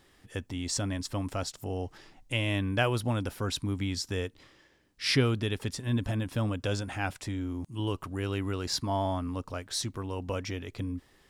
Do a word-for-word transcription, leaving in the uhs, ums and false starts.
at the Sundance Film Festival. And that was one of the first movies that showed that if it's an independent film, it doesn't have to look really, really small and look like super low budget. It can